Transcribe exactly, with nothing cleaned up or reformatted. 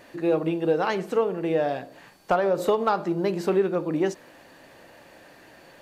அப்படிங்கிறது தான் இஸ்ரோவினுடைய தலைவர் சோம்நாத் இன்னைக்கு சொல்லியிருக்கக்கூடிய